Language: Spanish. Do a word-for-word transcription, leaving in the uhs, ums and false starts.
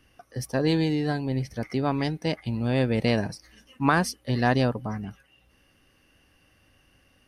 Está dividida administrativamente en nueve veredas, más el área urbana.